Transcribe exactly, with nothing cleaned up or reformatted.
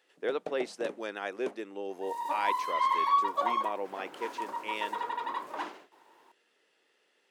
They're the place that when I lived in Louisville, I trusted to remodel my kitchen and